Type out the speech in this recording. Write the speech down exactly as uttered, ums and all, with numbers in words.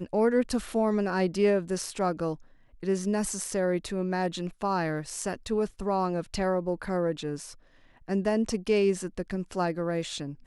In order to form an idea of this struggle, it is necessary to imagine fire set to a throng of terrible courages, and then to gaze at the conflagration.